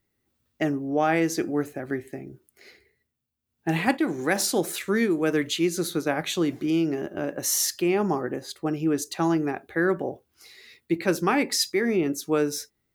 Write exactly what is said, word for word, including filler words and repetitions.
And why is it worth everything? And I had to wrestle through whether Jesus was actually being a, a scam artist when he was telling that parable. Because my experience was